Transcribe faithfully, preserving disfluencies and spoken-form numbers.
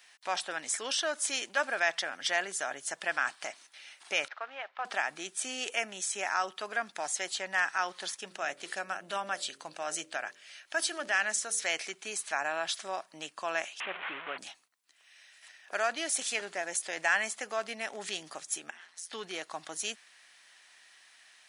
Poštovani slušalci, dobroveče vam želi Zorica Premate. Petkom je, po tradiciji, emisija Autogram posvećena autorskim poetikama domaćih kompozitora, pa ćemo danas osvetliti stvaralaštvo Nikole Hercigonje. Rodio se hiljadu devetsto jedanaeste. godine u Vinkovcima, studije kompozicije